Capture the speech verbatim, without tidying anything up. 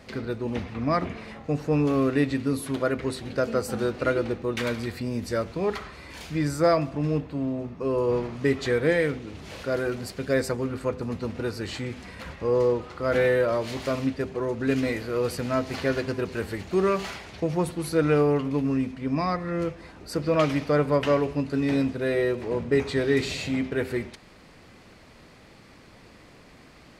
Către domnul primar, conform legii, dânsul are posibilitatea să le tragă de pe ordinea de zi fiind inițiator. Viza împrumutul B C R, care, despre care s-a vorbit foarte mult în presă și uh, care a avut anumite probleme uh, semnalate chiar de către prefectură. Conform spuselor domnului primar, săptămâna viitoare va avea loc o întâlnire între B C R și prefectură.